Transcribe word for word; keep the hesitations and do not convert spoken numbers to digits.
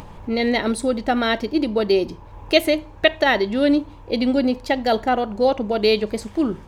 nenne am soodi tamate ɗiɗi boɗeeje kese pettade joni edi ngoni caggal carotte goto boɗeejo keso pul